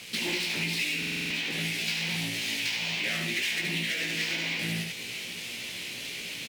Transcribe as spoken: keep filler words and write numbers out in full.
Kurzmittel. Ja, die Geschwindigkeit entwickeln.